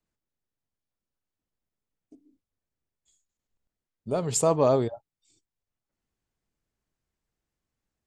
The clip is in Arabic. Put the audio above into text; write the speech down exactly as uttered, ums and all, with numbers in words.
لا مش صعبة قوي يعني.